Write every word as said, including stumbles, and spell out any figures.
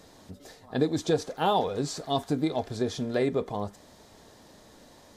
And it was just hours after the opposition Labour Party